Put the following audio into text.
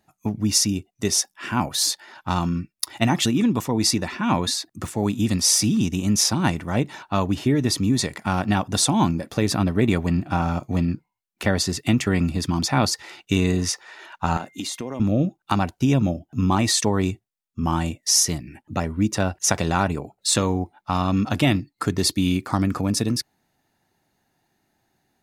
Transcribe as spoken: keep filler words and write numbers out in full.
we see this house. Um, and actually, even before we see the house, before we even see the inside, right, uh, we hear this music. Uh, now, the song that plays on the radio when uh, when Karras is entering his mom's house is uh, Historia mo, Amartia mo, My Story, My Sin, by Rita Sakellariou. So, um, again, could this be Carmen coincidence?